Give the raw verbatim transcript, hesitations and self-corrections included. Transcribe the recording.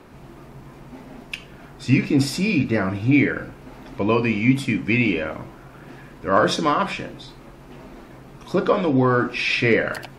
So you can see down here below the YouTube video, there are some options. Click on the word share.